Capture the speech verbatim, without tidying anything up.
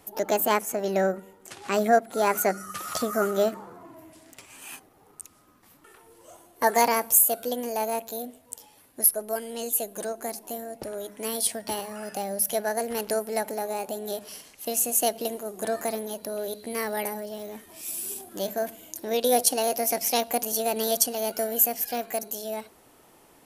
तो कैसे आप सभी लोग, आई होप कि आप सब ठीक होंगे। अगर आप सेपलिंग लगा के उसको बोन मिल से ग्रो करते हो तो इतना ही छोटा होता है, उसके बगल में दो ब्लॉक लगा देंगे, फिर से सेपलिंग को ग्रो करेंगे तो इतना बड़ा हो जाएगा। देखो, वीडियो अच्छा लगे तो सब्सक्राइब कर दीजिएगा, नहीं अच्छा लगे तो भी सब्सक्राइब कर दीजिएगा।